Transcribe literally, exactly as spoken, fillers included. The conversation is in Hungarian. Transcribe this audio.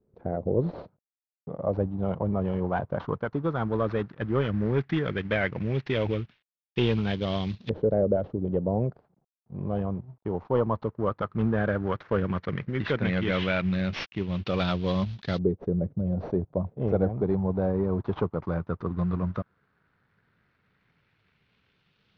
hoz. Az egy nagyon jó váltás volt. Tehát igazából az egy, egy olyan multi, az egy belga multi, ahol tényleg a, és ráadásul ugye bank, nagyon jó folyamatok voltak, mindenre volt folyamat, amik működnek. Isteni a governance ki van találva, a ká bé cé-nek nagyon szép a igen. szerepköri modellje, úgyhogy sokat lehetett ott gondolom.